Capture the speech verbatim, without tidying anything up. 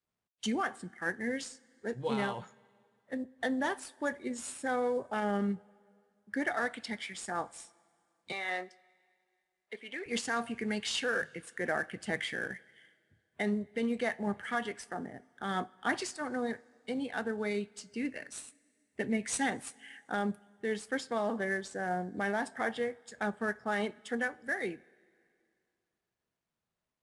do you want some partners? Wow. You know, and, and that's what is so, um, good architecture sells. And if you do it yourself, you can make sure it's good architecture. And then you get more projects from it. Um, I just don't know any other way to do this that makes sense. Um, there's, first of all, there's uh, my last project uh, for a client turned out very